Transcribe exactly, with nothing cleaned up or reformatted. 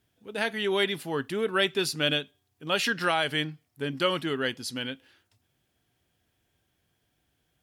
What the heck are you waiting for? Do it right this minute. Unless you're driving, then don't do it right this minute.